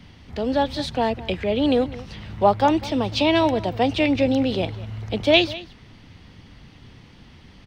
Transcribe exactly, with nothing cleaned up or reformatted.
thumbs up, subscribe if you're already new. Welcome to my channel where the adventure and journey begin. In today's